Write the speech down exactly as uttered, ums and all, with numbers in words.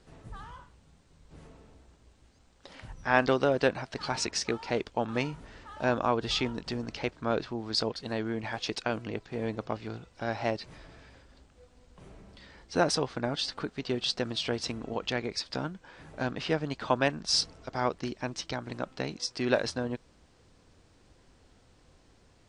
And although I don't have the classic skill cape on me, um, I would assume that doing the cape emote will result in a rune hatchet only appearing above your uh, head. So that's all for now, just a quick video just demonstrating what Jagex have done. Um, if you have any comments about the anti-gambling updates, do let us know in your